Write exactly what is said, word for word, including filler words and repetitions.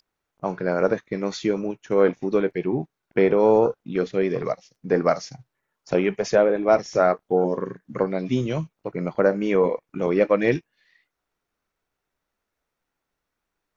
aunque la verdad es que no sigo mucho el fútbol de Perú, pero yo soy del Barça, del Barça. O sea, yo empecé a ver el Barça por Ronaldinho, porque mi mejor amigo lo veía con él.